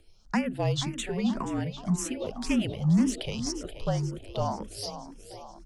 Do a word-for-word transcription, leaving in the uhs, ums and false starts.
I advise you to read on and see what came in this case of playing with dolls.